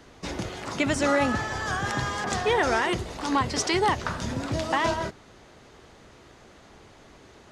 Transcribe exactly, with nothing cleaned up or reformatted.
Give us a ring. Yeah, right. I might just do that. Bye.